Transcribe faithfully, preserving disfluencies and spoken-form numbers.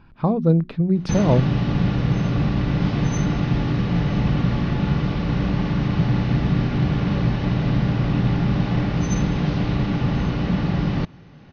How then can we tell